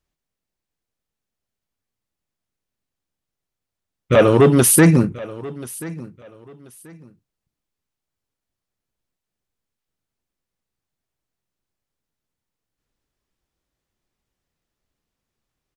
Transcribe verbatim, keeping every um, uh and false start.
الهروب من السجن. الهروب من السجن. الهروب من السجن.